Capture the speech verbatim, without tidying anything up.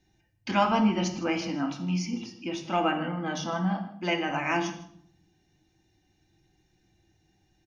Troben i destrueixen els míssils i es troben en una zona plena de gasos.